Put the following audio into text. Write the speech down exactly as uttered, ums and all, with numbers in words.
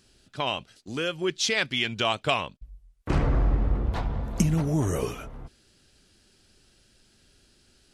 com. live with champion dot com. In a world